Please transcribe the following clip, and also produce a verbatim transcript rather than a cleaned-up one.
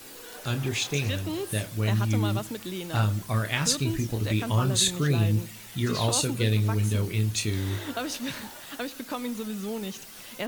understand that when you um, are asking people to be on screen, you're also getting a window into